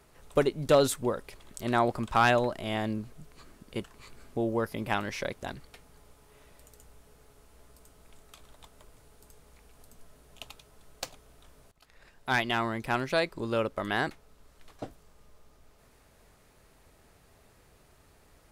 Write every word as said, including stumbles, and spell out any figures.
but it does work. And now we'll compile, and it will work in Counter-Strike then. Alright, now we're in Counter-Strike. We'll load up our map.